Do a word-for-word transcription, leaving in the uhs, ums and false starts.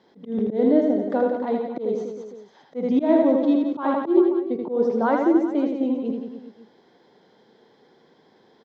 do learners and code eight tests. The D A will keep fighting because license testing, if